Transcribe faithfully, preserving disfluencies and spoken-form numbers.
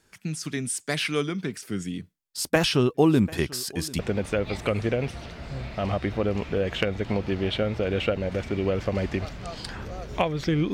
zu den Special Olympics für Sie. Special Olympics Special ist die... In itself is confidence. I'm happy for the, the extrinsic motivation, so I just try my best to do well for my team. Obviously